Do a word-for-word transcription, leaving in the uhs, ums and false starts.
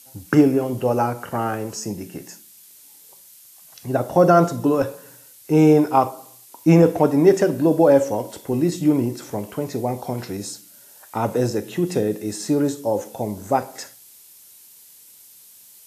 billion dollar crime syndicate. In accordance in a, in a coordinated global effort, police units from twenty-one countries have executed a series of covert